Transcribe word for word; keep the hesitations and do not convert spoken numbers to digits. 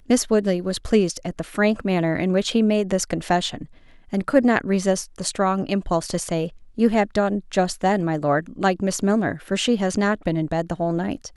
Miss Woodley was pleased at the frank manner in which he made this confession, and could not resist the strong impulse to say, "You have done just then, my lord, like Miss Milner, for she has not been in bed the whole night."